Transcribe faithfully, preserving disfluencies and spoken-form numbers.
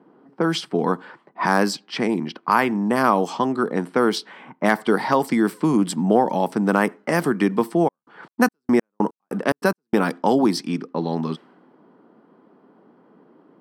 thirst for has changed. I now hunger and thirst after healthier foods more often than I ever did before. That doesn't mean I, don't, that doesn't mean I always eat along those